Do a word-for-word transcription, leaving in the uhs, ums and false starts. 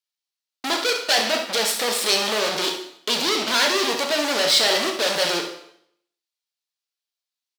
ముకుట్ పర్వత్ జస్కర్ శ్రేణిలో ఉంది. ఇది భారీ ఋతుపవన వర్షాలను పొందదు.